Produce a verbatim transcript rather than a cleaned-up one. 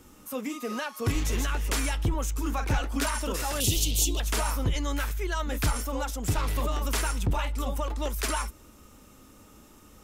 Sowitym, na co liczysz? Na co? Jaki masz kurwa kalkulator? Całe życie trzymać fason, eno na chwilę my sam są naszą szansą zostawić bajtlą folklor z plac.